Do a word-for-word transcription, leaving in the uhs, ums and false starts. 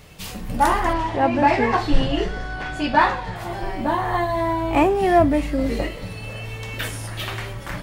Bye! Rubber Bye, shoes. Rafi! Say bye! Bye! Any rubber shoes?